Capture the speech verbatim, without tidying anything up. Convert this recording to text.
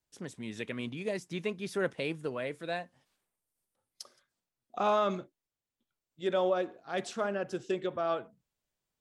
Christmas music. I mean, do you guys, do you think you sort of paved the way for that? Um, you know, I, I try not to think about